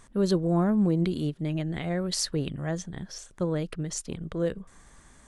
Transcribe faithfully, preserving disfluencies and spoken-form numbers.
It was a warm, windy evening, and the air was sweet and resinous, the lake misty and blue.